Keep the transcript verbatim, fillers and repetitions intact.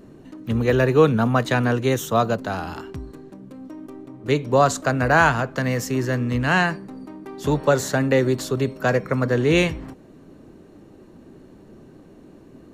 ನಿಮಗೆಲ್ಲರಿಗೂ ನಮ್ಮ ಚಾನಲ್ಗೆ ಸ್ವಾಗತ. ಬಿಗ್ ಬಾಸ್ ಕನ್ನಡ ಹತ್ತನೇ ಸೀಸನ್ನಿನ ಸೂಪರ್ ಸಂಡೇ ವಿತ್ ಸುದೀಪ್ ಕಾರ್ಯಕ್ರಮದಲ್ಲಿ